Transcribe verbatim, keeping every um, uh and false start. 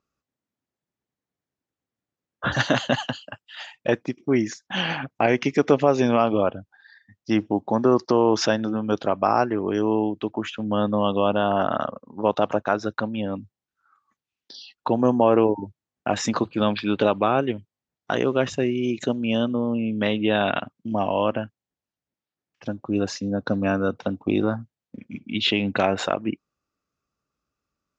É tipo isso. Aí o que que eu tô fazendo agora? Tipo, quando eu tô saindo do meu trabalho, eu tô costumando agora voltar para casa caminhando. Como eu moro a cinco quilômetros do trabalho, aí eu gasto aí caminhando em média uma hora, tranquila assim, na caminhada tranquila, e e chego em casa, sabe?